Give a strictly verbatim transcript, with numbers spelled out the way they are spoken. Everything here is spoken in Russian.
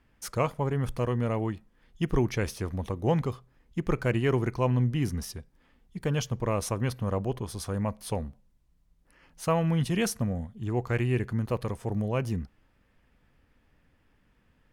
войсках во время Второй мировой, и про участие в мотогонках, и про карьеру в рекламном бизнесе, и, конечно, про совместную работу со своим отцом. Самому интересному его карьере комментатора Формулы один